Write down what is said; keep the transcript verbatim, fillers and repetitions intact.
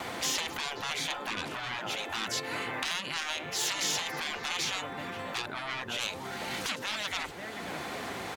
c foundation dot org. That's A I C C foundation dot org.